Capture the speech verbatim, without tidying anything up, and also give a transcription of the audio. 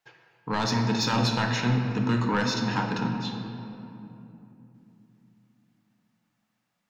arousing the dissatisfaction of the Bucharest inhabitants.